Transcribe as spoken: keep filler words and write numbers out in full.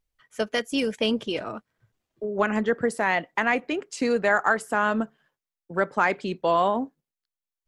So if that's you, thank you. one hundred percent. And I think too, there are some reply people